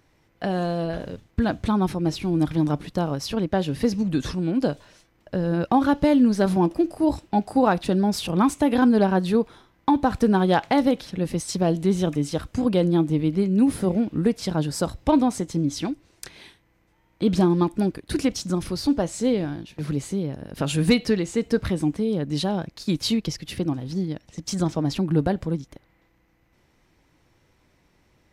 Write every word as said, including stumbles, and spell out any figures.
Euh, plein, plein d'informations, on y reviendra plus tard, sur les pages Facebook de tout le monde. Euh, en rappel, nous avons un concours en cours actuellement sur l'Instagram de la radio en partenariat avec le festival Désir Désir. Pour gagner un D V D, nous ferons le tirage au sort pendant cette émission. Et bien maintenant que toutes les petites infos sont passées, euh, je vais vous laisser, euh, enfin je vais te laisser te présenter euh, déjà qui es-tu, qu'est-ce que tu fais dans la vie, euh, ces petites informations globales pour l'auditeur.